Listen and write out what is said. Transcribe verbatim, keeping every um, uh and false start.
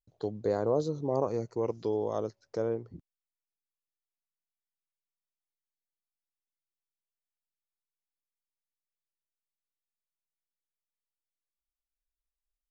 طب يعني عايز اسمع رأيك برضه على الكلام.